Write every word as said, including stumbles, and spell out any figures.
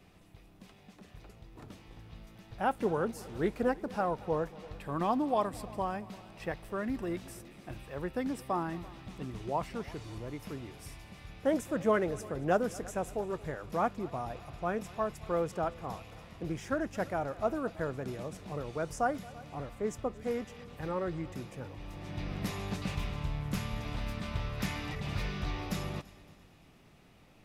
Afterwards, reconnect the power cord, turn on the water supply, check for any leaks, and if everything is fine, then your washer should be ready for use. Thanks for joining us for another successful repair brought to you by appliance parts pros dot com. And be sure to check out our other repair videos on our website, on our Facebook page, and on our YouTube channel.